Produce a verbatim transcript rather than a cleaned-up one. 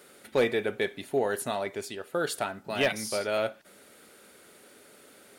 played it a bit before. It's not like this is your first time playing, yes. but uh,